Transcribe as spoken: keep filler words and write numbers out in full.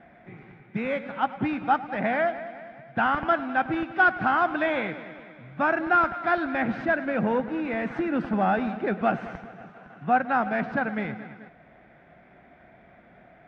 देख अब भी वक्त है, दामन नबी का थाम ले, वरना कल महशर में होगी ऐसी रुसवाई के बस, वरना महशर में